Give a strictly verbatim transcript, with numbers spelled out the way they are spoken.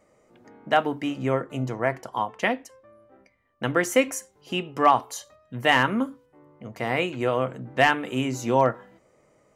That would be your indirect object. Number six, he brought them. Okay, your them is your